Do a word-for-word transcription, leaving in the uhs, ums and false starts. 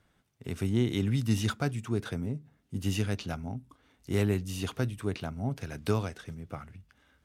Et, voyez, et lui, il ne désire pas du tout être aimé, il désire être l'amant. Et elle, elle ne désire pas du tout être l'amante, elle adore être aimée par lui.